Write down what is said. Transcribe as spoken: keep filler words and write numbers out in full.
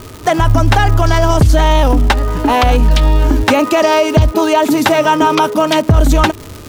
A contar con el joseo, ey. ¿Quién quiere ir a estudiar si se gana más con extorsión?